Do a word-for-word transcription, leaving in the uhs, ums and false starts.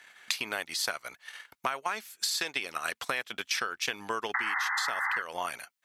nineteen ninety-seven, my wife Cindy and I planted a church in Myrtle Beach, South Carolina.